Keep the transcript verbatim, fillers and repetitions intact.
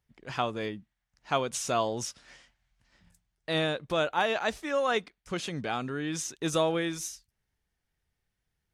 how they how it sells. And but I I feel like pushing boundaries is always